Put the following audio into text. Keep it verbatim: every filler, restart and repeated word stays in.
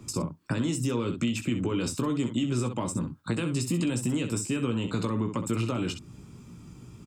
Они сделают пи эйч пи более строгим и безопасным. Хотя в действительности нет исследований, которые бы подтверждали, что